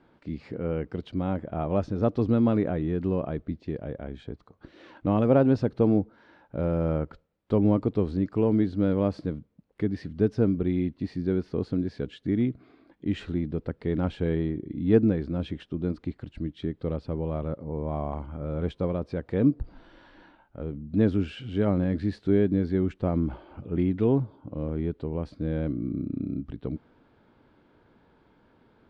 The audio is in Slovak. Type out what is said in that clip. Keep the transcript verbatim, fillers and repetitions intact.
krčmách a vlastne za to sme mali aj jedlo, aj pitie, aj, aj všetko. No ale vráťme sa k tomu, k tomu, ako to vzniklo. My sme vlastne kedysi v decembri devätnásťstoosemdesiatštyri išli do takej našej, jednej z našich študentských krčmičiek, ktorá sa volá reštaurácia Camp. Dnes už žiaľ neexistuje, dnes je už tam Lidl, je to vlastne pri tom